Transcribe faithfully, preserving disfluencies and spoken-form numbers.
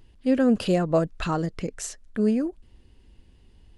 You don't care about politics, do you?